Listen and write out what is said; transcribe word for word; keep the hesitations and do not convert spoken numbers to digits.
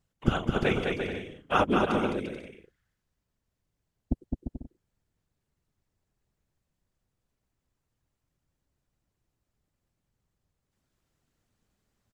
हाँ बताइए, आप बताइए।